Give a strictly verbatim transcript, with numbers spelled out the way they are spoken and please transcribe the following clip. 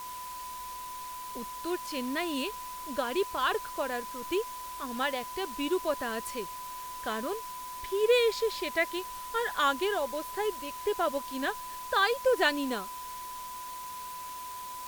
উত্তর চেন্নাইয়ে গাড়ি পার্ক করার প্রতি আমার একটা বিরূপতা আছে, কারণ ফিরে এসে সেটাকে আর আগের অবস্থায় দেখতে পাবো কিনা তাই তো জানি না।